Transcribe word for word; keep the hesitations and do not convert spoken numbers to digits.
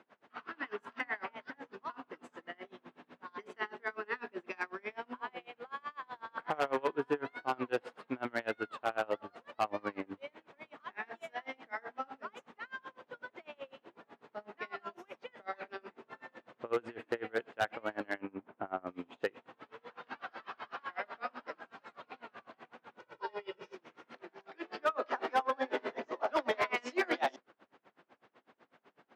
I was there. I had the Poppins today. Just had to throw one out because it got real. Carl, what was your fondest memory as a child of Halloween? I'd say Carter Poppins. Pumpkins, Cardinum. What was your favorite jack-o'-lantern um, shape? Carter Pumpkins. Good to go. Happy Halloween. Thanks a lot. No, man, I'm serious.